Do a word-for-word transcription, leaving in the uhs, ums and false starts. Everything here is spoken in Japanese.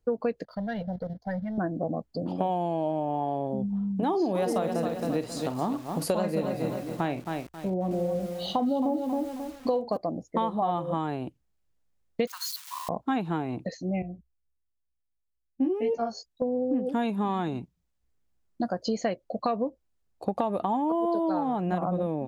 教会ってかなり本当に大変なんだなっていうのが。はあ、何のお野菜でした？お皿で。はい。はい。あの葉物が多かったんですけど、はい。レタスとかですね。レタスと、はいはい。なんか小さい小株。小株、ああ、なるほど。